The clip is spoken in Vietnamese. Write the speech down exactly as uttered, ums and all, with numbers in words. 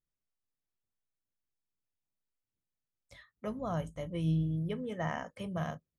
Đúng rồi, tại vì giống như là khi mà